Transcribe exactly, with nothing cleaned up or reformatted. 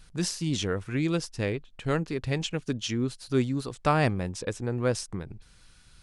This seizure of real estate turned the attention of the Jews to the use of diamonds as an investment.